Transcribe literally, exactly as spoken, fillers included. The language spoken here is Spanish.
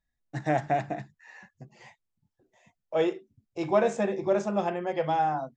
Oye, ¿y cuáles, ser- y cuáles son los animes que más,